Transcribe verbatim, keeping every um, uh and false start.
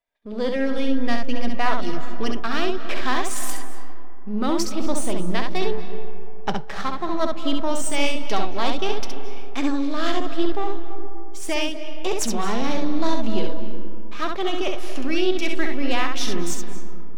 Literally nothing about you. When I cuss, most people say nothing. A couple of people say don't like it. And a lot of people say it's why I love you. How can I get three different reactions